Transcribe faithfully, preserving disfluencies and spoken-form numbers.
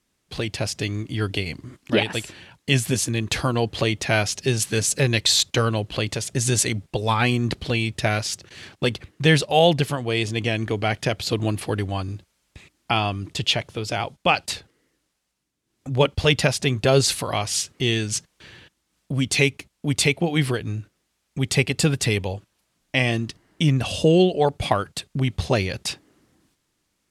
play testing your game, right? Yes. Like, is this an internal play test? Is this an external play test? Is this a blind play test? Like, there's all different ways. And again, go back to episode one forty-one um, to check those out. But what play testing does for us is we take we take what we've written, we take it to the table, and in whole or part, we play it.